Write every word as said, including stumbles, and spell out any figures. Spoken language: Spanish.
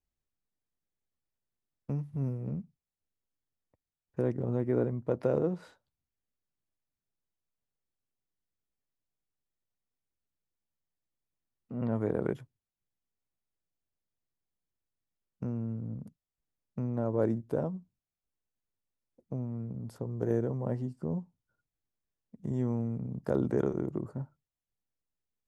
Ujú. ¿Será que vamos a quedar empatados? Mm, A ver, a ver. Mm, una varita, un sombrero mágico y un caldero de bruja.